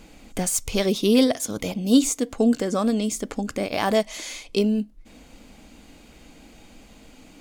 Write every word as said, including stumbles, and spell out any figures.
das Perihel, also der nächste Punkt der Sonne, nächste Punkt der Erde im